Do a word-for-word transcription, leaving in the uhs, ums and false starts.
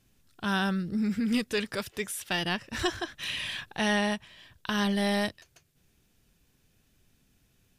Um, nie tylko w tych sferach, e, ale